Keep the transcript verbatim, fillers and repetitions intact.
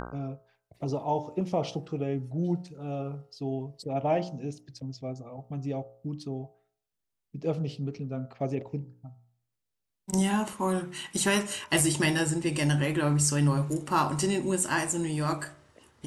äh, also auch infrastrukturell gut äh, so zu erreichen ist, beziehungsweise auch man sie auch gut so mit öffentlichen Mitteln dann quasi erkunden kann. Ja, voll. Ich weiß, also ich meine, da sind wir generell, glaube ich, so in Europa und in den U S A, also New York,